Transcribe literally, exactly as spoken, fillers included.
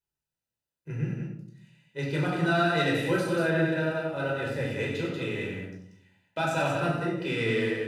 Ujú. Es que más que nada el esfuerzo de haber entrado a la universidad y de hecho, eh, pasa bastante que